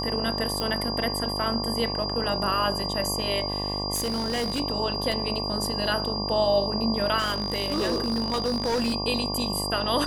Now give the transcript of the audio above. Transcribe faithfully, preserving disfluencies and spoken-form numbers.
per una persona che apprezza il fantasy è proprio la base, cioè se, se non leggi Tolkien vieni considerato un po' un ignorante, in un modo un po' elitista, no?